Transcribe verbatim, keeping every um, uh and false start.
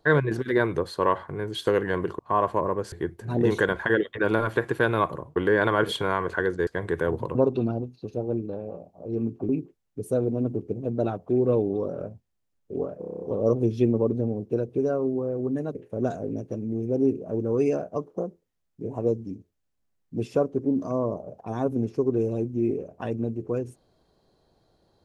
حاجة بالنسبة لي جامدة الصراحة، إن أنت تشتغل جنب الكلية. هعرف أقرا بس كده، معلش. يمكن الحاجة الوحيدة اللي أنا فلحت فيها إن أنا أقرا كلية. أنا معرفتش إن أنا أعمل حاجة زي كان كتاب وخلاص. برضه ما عرفتش اشتغل آه، ايام الكليه، بسبب ان انا كنت بحب العب كوره و... و... واروح الجيم برضه زي ما قلت لك كده، و... وان انا فلا، انا كان بالنسبه لي اولويه اكتر للحاجات دي. مش شرط يكون اه انا عارف ان الشغل هيدي عائد مادي كويس،